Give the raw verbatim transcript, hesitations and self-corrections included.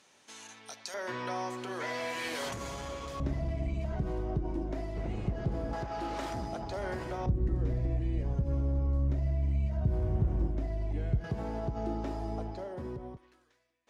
I turned off the radio. I turned off the radio. Yeah. I turned off.